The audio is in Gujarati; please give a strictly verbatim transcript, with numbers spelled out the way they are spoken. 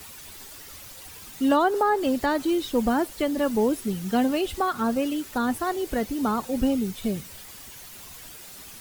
લોનમાં નેતાજી સુભાષચંદ્ર બોઝની ગણવેશમાં આવેલી કાંસાની પ્રતિમા ઊભેલી છે.